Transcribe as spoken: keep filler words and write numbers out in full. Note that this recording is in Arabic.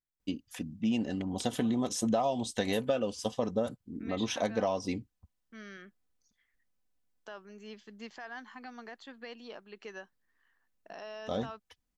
في الدين ان المسافر ليه مس- دعوة مستجابة لو السفر ده مش ملوش اجر حاجة. عظيم. مم. طب دي دي فعلا حاجة ما جاتش في بالي قبل كده. أه طيب. طب